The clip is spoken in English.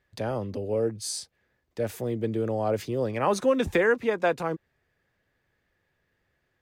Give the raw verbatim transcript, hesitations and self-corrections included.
down. The Lord's definitely been doing a lot of healing. And I was going to therapy at that time.